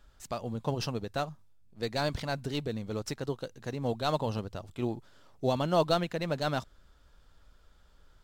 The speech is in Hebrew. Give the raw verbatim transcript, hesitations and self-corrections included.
הוא מקום ראשון בביתר, וגם מבחינת דריבלים, ולהוציא כדור קדימה, הוא גם מקום ראשון בביתר. כאילו, הוא המנוע גם מקדימה, גם מאחור.